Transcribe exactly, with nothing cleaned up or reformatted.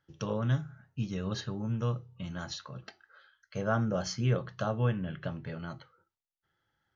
Daytona y llegó segundo en Ascot, quedando así octavo en el campeonato.